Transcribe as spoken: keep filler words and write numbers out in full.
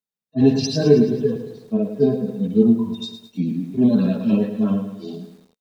È necessario ripetere questa separazione per ragioni consistenti prima della quale Kant